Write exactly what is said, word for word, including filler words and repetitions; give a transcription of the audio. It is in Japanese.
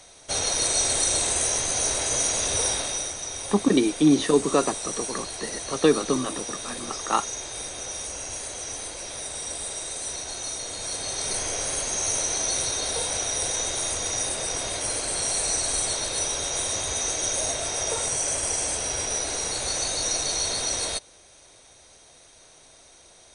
特に印象深かったところって、例えばどんなところがありますか？